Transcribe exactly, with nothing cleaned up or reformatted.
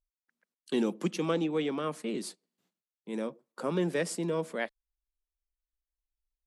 You know, put your money where your mouth is. You know, come invest in All Fresh.